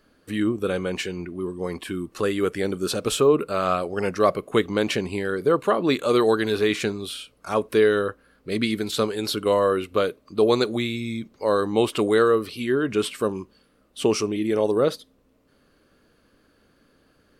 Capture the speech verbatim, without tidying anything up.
View that I mentioned we were going to play you at the end of this episode. Uh, we're going to drop a quick mention here. There are probably other organizations out there, maybe even some in cigars, but the one that we are most aware of here, just from social media and all the rest,